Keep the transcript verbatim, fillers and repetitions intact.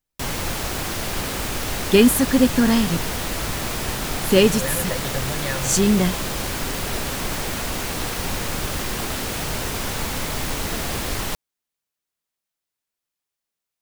原則で捉える誠実さ、信頼。